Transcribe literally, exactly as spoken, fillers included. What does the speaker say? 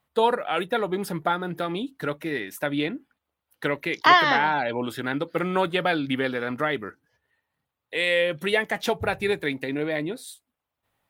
Thor, ahorita lo vimos en Pam and Tommy, creo que está bien, creo que, creo ah. que va evolucionando, pero no lleva el nivel de Dan Driver. Eh, Priyanka Chopra tiene treinta y nueve años,